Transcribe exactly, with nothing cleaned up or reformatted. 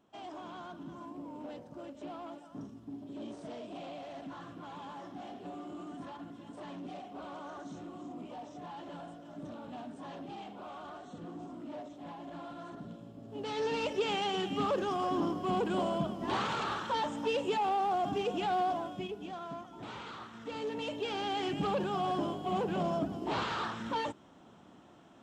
هموت کجاست کیسه محمد دوزم سنگ باشویش کلاست جونم سنگ باشویش کلاست دل میگه برو برو پس بیا بیا بیا دل میگه برو برو